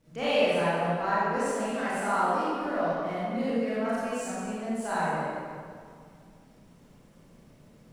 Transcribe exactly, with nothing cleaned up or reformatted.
Day as I went by whistling, I saw a leaf curl and knew there must be something inside it.